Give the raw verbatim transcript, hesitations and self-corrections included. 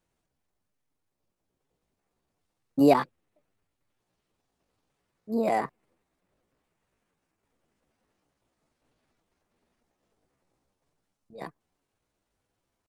Yeah. Yeah. Yeah.